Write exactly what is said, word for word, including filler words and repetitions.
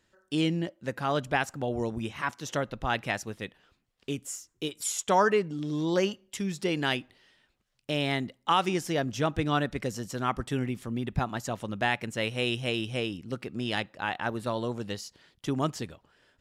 in the college basketball world. We have to start the podcast with it. It's it started late Tuesday night, and obviously I'm jumping on it because it's an opportunity for me to pat myself on the back and say, hey, hey, hey, look at me. I I, I was all over this two months ago.